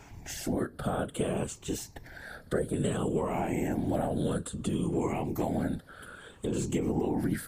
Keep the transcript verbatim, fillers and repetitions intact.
short podcast, just breaking down where I am, what I want to do, where I'm going, and just give a little refresh.